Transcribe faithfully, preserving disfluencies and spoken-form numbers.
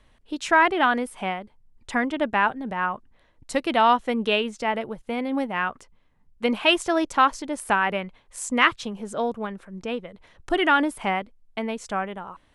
He tried it on his head, turned it about and about, took it off and gazed at it within and without, then hastily tossed it aside and, snatching his old one from David, put it on his head, and they started off.